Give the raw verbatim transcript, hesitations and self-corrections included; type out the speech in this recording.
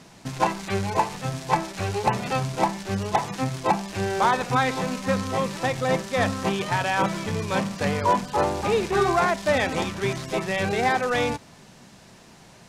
By the flashing pistols, Pegleg guessed he had out too much sail. He knew right then he'd reached his end. He had a range.